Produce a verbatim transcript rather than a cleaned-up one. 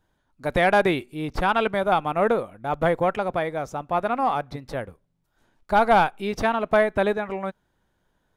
గతేడాది ఈ ఛానల్ మీద మనోడు డెబ్బై కోట్లకు పైగా సంపాదనను ఆర్జించాడు. కాగా ఈ ఛానల్పై తల్లిదండ్రులను